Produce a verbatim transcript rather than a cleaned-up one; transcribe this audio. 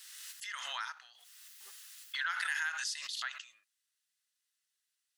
If you eat a whole apple, you're not going to have the same spike in